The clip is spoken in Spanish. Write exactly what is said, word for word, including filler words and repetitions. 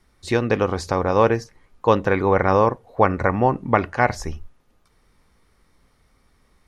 de los restauradores contra el gobernador Juan Ramón Balcarce.